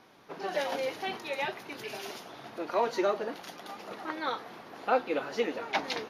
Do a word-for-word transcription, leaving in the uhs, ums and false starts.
そうだよね、さっきよりアクティブだね。顔違うくね？かな。さっきより走るじゃん。うん